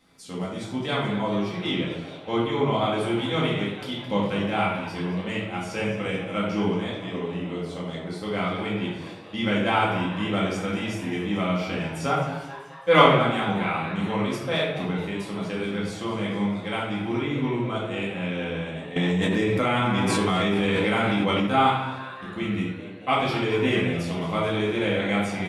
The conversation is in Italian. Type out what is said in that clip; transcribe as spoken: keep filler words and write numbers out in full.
Insomma, discutiamo in modo civile, ognuno ha le sue opinioni e chi porta i dati, secondo me, ha sempre ragione, io lo dico insomma in questo caso, quindi viva i dati, viva le statistiche, viva la scienza, però rimaniamo calmi, con rispetto, perché insomma siete persone con grandi curriculum e, eh, ed entrambi insomma avete grandi qualità, e quindi fatecele vedere, insomma, fatele vedere ai ragazzi che